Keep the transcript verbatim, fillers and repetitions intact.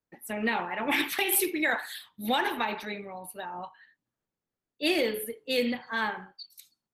So no, I don't want to play a superhero. One of my dream roles, though, is in um,